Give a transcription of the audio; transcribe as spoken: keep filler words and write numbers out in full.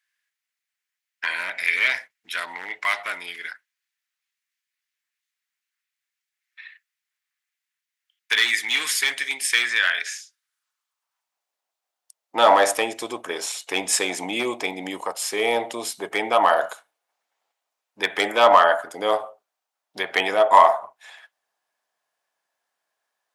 Ah, é? Jamon Pata Negra. Três mil cento e vinte e seis reais. Não, mas tem de todo o preço. Tem de seis mil, tem de mil e quatrocentos, depende da marca. Depende da marca, entendeu? Depende da. Ó,